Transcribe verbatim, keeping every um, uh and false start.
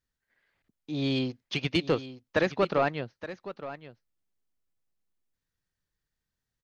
Y chiquititos, tres, cuatro años.